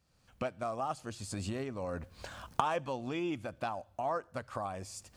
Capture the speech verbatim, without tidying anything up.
But the last verse, he says, yea, Lord, I believe that thou art the Christ,